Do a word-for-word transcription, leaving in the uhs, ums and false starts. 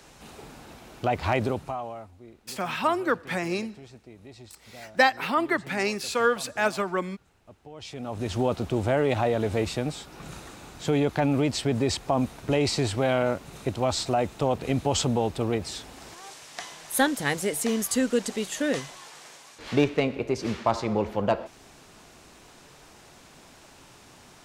Like hydropower. We, it's a hunger pain. This is the, that hunger pain serves as a, rem a portion of this water to very high elevations. So you can reach with this pump places where it was like thought impossible to reach. Sometimes it seems too good to be true. They think it is impossible for that